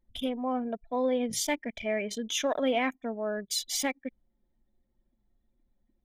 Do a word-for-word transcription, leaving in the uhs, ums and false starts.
became one of Napoleon's secretaries, and shortly afterwards, secretary